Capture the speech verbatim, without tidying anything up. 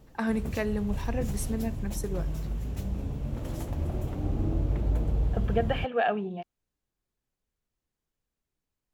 اهو نتكلم ونحرك جسمنا في نفس الوقت. طب بجد حلوة قوي يعني.